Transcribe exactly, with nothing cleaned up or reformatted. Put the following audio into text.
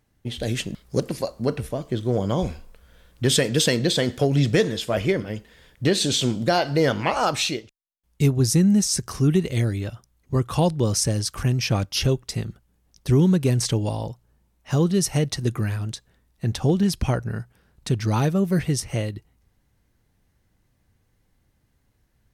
He's like, what the fuck? What the fuck is going on? This ain't this ain't this ain't police business right here, man. This is some goddamn mob shit. It was in this secluded area where Caldwell says Crenshaw choked him, threw him against a wall, held his head to the ground, and told his partner to drive over his head.